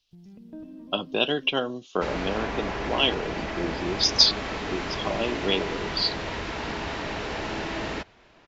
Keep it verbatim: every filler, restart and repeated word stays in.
A better term for American flyer enthusiasts is high railers.